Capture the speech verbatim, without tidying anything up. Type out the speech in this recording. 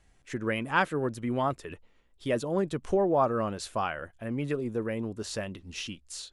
Should rain afterwards be wanted, he has only to pour water on his fire, and immediately the rain will descend in sheets.